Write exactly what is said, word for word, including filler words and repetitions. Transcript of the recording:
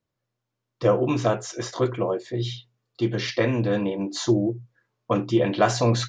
Der Umsatz ist rückläufig, die Bestände nehmen zu und die Entlassungsquote